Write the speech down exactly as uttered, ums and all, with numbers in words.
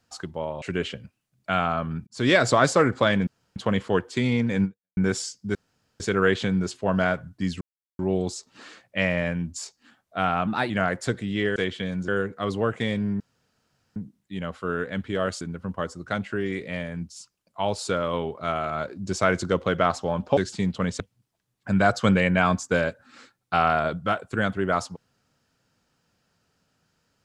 basketball tradition. Um, so yeah, so I started playing in twenty fourteen in this this iteration, this format, these rules, and um, I you know I took a year stations. I was working, you know, for N P R in different parts of the country, and also uh, decided to go play basketball in Poland sixteen twenty-seven, and that's when they announced that uh, three on three basketball